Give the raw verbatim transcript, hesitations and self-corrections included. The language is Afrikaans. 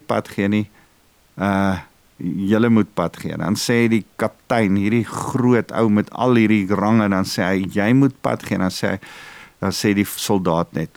pad gee nie, uh, julle moet pad gee. Dan sê die kaptein, hierdie groot ou met al hierdie range, dan sê hy, jy moet pad gee, dan sê hy, dan sê die soldaat net,